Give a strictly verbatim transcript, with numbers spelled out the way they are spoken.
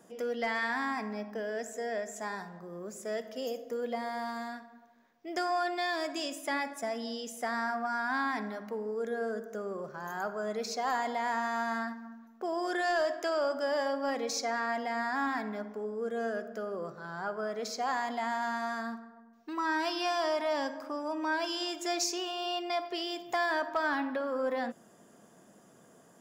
तुला न कस सांगू सखे तुला, दोन दिसाचा इसावान पुरतो हा वर्षाला, पुरतो ग वर्षाला न पुरतो हा वर्षाला। माय रखू माई जशी न पिता पांडुरंग,